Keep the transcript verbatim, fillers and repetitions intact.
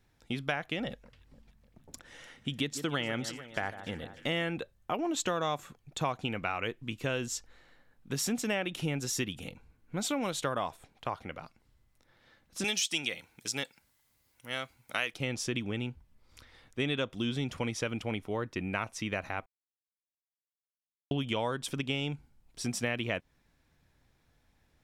He's back in it. He gets the Rams back in it. And I want to start off talking about it because the Cincinnati-Kansas City game, that's what I want to start off talking about. It's an interesting game, isn't it? Yeah, I had Kansas City winning. They ended up losing twenty-seven twenty-four. Did not see that happen. Full yards for the game. Cincinnati had